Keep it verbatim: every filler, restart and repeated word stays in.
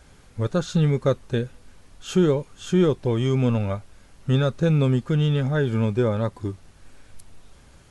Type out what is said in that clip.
私に向かって、主よ、主よというものが皆天の御国に入るのではなく、